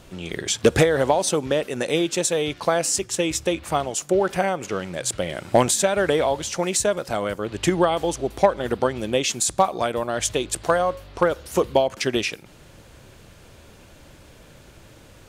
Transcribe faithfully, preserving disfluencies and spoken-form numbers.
years. The pair have also met in the A H S A Class six A state finals four times during that span. On Saturday, August twenty-seventh, however, the two rivals will partner to bring the nation's spotlight on our state's proud prep football tradition.